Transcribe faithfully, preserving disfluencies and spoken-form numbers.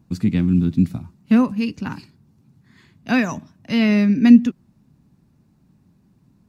måske gerne vil møde din far. Jo, helt klart. Jo, jo. Øh, men du,